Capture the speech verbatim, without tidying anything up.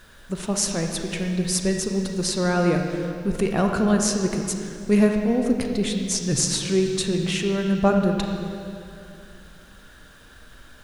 The phosphates, which are indispensable to the Soralia, with the alkaline silicates, we have all the conditions necessary to ensure an abundant